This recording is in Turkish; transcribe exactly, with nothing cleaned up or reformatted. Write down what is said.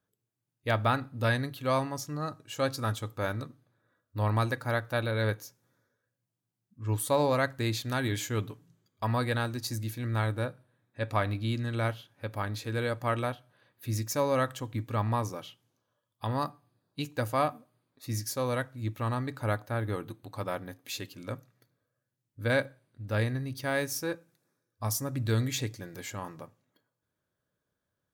Ya, ben Diana'nın kilo almasını şu açıdan çok beğendim. Normalde karakterler evet, ruhsal olarak değişimler yaşıyordu. Ama genelde çizgi filmlerde hep aynı giyinirler, hep aynı şeyleri yaparlar. Fiziksel olarak çok yıpranmazlar. Ama ilk defa fiziksel olarak yıpranan bir karakter gördük bu kadar net bir şekilde. Ve Diana'nın hikayesi aslında bir döngü şeklinde şu anda.